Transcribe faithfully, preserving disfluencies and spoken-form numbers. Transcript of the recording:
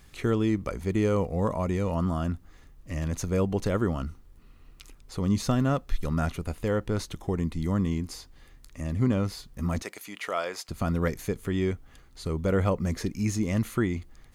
Curaleaf by video or audio online, and it's available to everyone. So when you sign up, you'll match with a therapist according to your needs, and who knows, it might take a few tries to find the right fit for you, so BetterHelp makes it easy and free